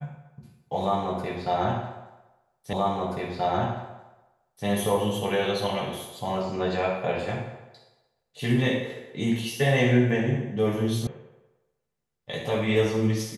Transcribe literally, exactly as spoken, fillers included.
Onu anlatayım sana. Onu anlatayım sana. Senin sorduğun soruya da sonra, sonrasında cevap vereceğim. Şimdi ilk iki sene Eylül benim. Dördüncü sınıf. E tabii yazın biz